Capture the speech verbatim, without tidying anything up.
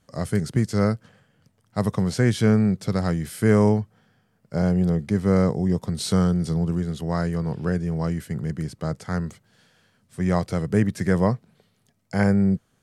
I think speak to her, have a conversation, tell her how you feel, um, you know, give her all your concerns and all the reasons why you're not ready and why you think maybe it's bad time f- for y'all to have a baby together. And